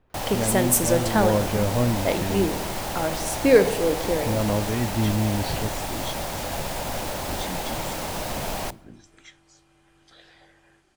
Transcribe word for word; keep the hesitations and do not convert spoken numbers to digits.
senses are telling you that you are spiritually curious.